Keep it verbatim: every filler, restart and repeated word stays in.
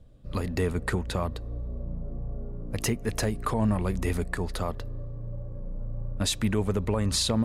like David Coulthard. I take the tight corner like David Coulthard. I speed over the blind summit